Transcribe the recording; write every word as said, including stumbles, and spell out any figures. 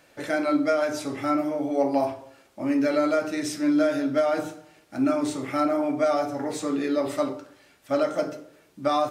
كان الباعث سبحانه هو الله، ومن دلالات اسم الله الباعث أنه سبحانه باعث الرسل إلى الخلق، فلقد بعث